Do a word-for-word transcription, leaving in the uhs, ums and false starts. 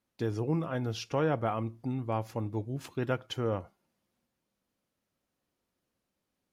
Der Sohn eines Steuerbeamten war von Beruf Redakteur.